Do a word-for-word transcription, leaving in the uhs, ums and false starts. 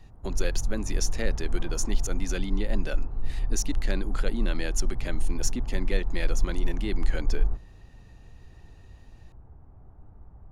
Und selbst wenn sie es täte, würde das nichts an dieser Linie ändern. Es gibt keine Ukrainer mehr zu bekämpfen, es gibt kein Geld mehr, das man ihnen geben könnte.